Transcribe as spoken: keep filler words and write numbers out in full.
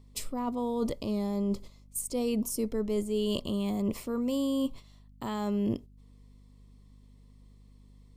traveled and stayed super busy. And for me, um,